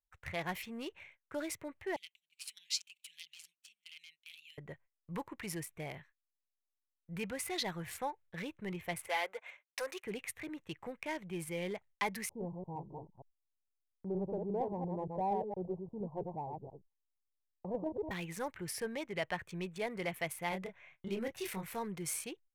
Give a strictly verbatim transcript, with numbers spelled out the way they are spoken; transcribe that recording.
très raffiné, correspond peu à la production architecturale byzantine de la même période, beaucoup plus austère. Des bossages à refend rythment les façades, tandis que l'extrémité concave des ailes adoucit le regard. Le vocabulaire ornemental est de style rochade. Regardez par exemple au sommet de la partie médiane de la façade les motifs en forme de C